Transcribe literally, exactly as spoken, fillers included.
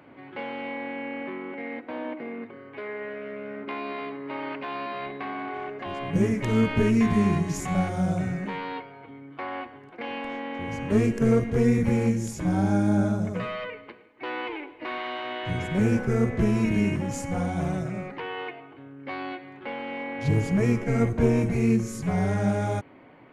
Make a baby smile. Just make a baby smile. Just make a baby smile. Just make a baby smile.